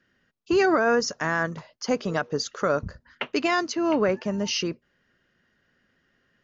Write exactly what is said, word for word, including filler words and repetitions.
He arose and, taking up his crook, began to awaken the sheep.